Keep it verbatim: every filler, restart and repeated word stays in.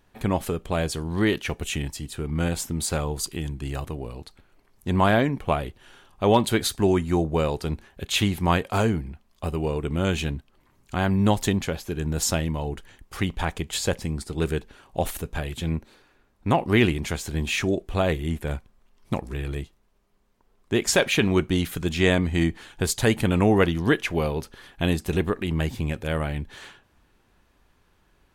can offer the players a rich opportunity to immerse themselves in the other world. In my own play, I want to explore your world and achieve my own otherworld immersion. I am not interested in the same old pre-packaged settings delivered off the page, and not really interested in short play either. Not really. The exception would be for the G M who has taken an already rich world and is deliberately making it their own.